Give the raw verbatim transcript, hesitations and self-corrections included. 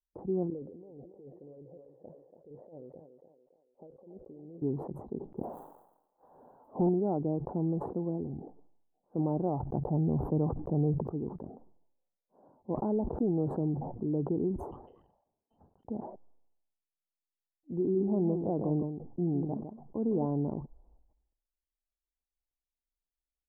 trevlig mångtusenårig häxa, Brunhilda, har kommit in i ljusets rike. Hon jagar Thomas Llewellyn, som har ratat henne och förrått henne ute på jorden. Och alla kvinnor som lägger ut det. Det är i hennes ögon Indra, Oriana och